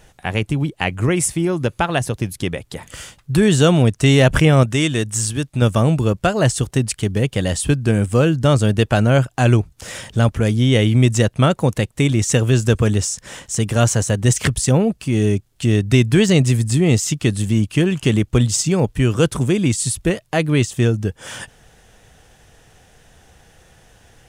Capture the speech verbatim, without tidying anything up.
Arrêtés, oui, à Gracefield par la Sûreté du Québec. Deux hommes ont été appréhendés le dix-huit novembre par la Sûreté du Québec à la suite d'un vol dans un dépanneur Allô. L'employé a immédiatement contacté les services de police. C'est grâce à sa description que, que des deux individus ainsi que du véhicule que les policiers ont pu retrouver les suspects à Gracefield.